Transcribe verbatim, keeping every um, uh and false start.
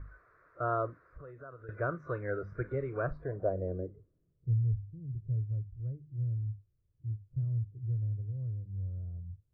um, plays out of the gunslinger, the spaghetti western dynamic in this scene, because like right when he's challenged, you're Mandalorian, you're um,